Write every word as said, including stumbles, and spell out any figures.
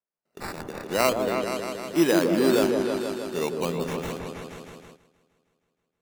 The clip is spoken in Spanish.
y de ayuda, pero cuando